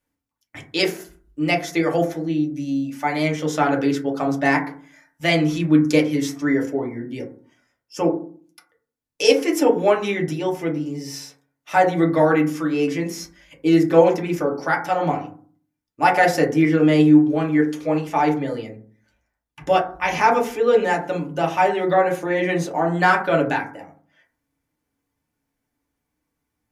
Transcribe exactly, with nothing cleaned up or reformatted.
if next year, hopefully, the financial side of baseball comes back, then he would get his three or four year deal. So if it's a one year deal for these highly regarded free agents, it is going to be for a crap ton of money. Like I said, Deirdre LeMahieu, one year, twenty-five million dollars. But I have a feeling that the, the highly regarded free agents are not going to back down.